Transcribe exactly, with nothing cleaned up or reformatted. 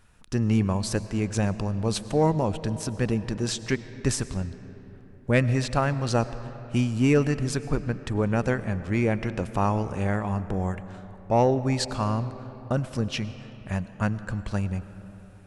Danemo set the example and was foremost in submitting to this strict discipline. When his time was up, he yielded his equipment to another and re-entered the foul air on board, always calm, unflinching, and uncomplaining.